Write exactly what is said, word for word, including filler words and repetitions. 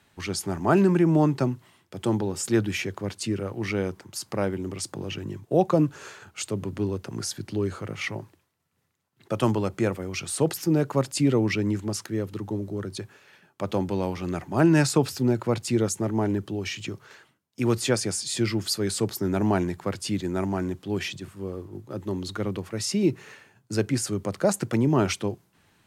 уже с нормальным ремонтом. Потом была следующая квартира уже там, с правильным расположением окон, чтобы было там и светло, и хорошо. Потом была первая уже собственная квартира, уже не в Москве, а в другом городе. Потом была уже нормальная собственная квартира с нормальной площадью. И вот сейчас я сижу в своей собственной нормальной квартире, нормальной площади в одном из городов России, записываю подкасты, понимаю, что